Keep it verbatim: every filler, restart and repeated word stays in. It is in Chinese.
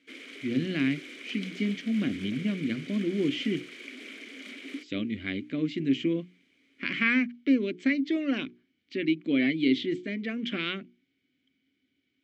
原来是一间充满明亮阳光的卧室。小女孩高兴地说：“哈哈，被我猜中了！这里果然也是三张床。”